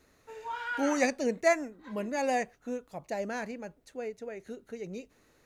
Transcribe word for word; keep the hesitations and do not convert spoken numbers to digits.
กูยังตื่นเต้นเหมือนกันเลยคือขอบใจมากที่มาช่วยช่วยคือคืออย่างนี้